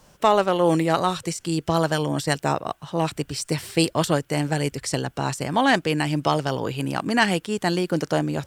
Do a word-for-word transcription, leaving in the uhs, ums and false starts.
palveluun ja Lahti-ski-palveluun sieltä lahti piste fi osoitteen välityksellä pääsee molempiin näihin palveluihin. Ja minä hei kiitän liikuntatoimijohtaja